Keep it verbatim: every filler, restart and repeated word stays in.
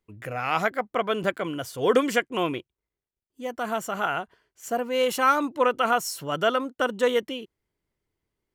ग्राहकप्रबन्धकं न सोढुं शक्नोमि, यतः सः सर्वेषां पुरतः स्वदलं तर्जयति।